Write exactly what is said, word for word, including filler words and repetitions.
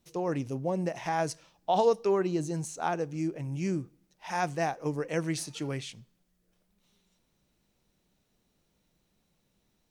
authority, the one that has all authority is inside of you, and you have that over every situation.